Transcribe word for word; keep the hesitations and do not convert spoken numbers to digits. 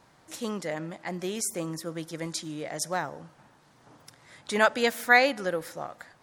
kingdom, and these things will be given to you as well. Do not be afraid, little flock,